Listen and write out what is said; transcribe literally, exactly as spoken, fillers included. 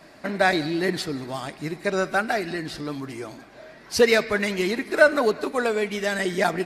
தாண்டா இல்லைன்னு சொல்லுவான், இருக்கிறத தாண்டா இல்லைன்னு சொல்ல முடியும். சரி, அப்ப நீங்க இருக்கிறத ஒத்துக்கொள்ள வேண்டியதானே ஐயா அப்படி